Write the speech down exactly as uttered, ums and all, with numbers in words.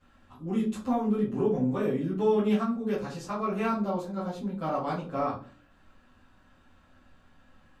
우리 특파원들이 물어본 거예요. 일본이 한국에 다시 사과를 해야 한다고 생각하십니까? 라고 하니까